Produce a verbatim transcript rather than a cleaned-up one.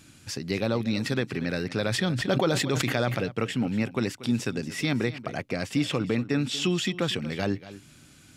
Se llega a la audiencia de primera declaración, la cual ha sido fijada para el próximo miércoles quince de diciembre para que así solventen su situación legal.